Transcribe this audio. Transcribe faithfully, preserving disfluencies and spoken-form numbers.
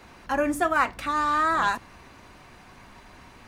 อรุณสวัสดิ์ค่ะ